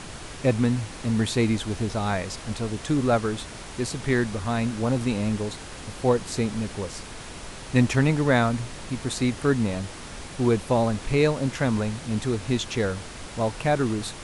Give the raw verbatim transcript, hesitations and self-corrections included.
Edmund and Mercedes with his eyes until the two lovers disappeared behind one of the angles of Fort Saint Nicholas. Then turning around, he perceived Ferdinand, who had fallen pale and trembling into his chair, while Caderousse